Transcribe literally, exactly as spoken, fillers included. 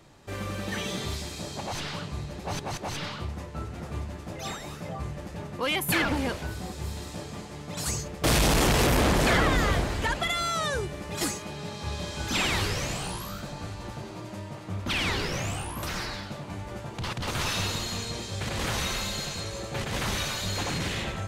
お安いごよ。頑張ろう。